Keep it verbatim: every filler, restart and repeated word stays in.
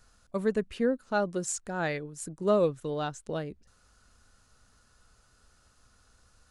Over the pure cloudless sky was the glow of the last light.